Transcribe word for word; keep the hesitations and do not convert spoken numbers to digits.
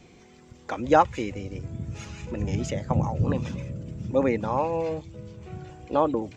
cảm giác thì, thì thì mình nghĩ sẽ không ổn này, bởi vì nó nó được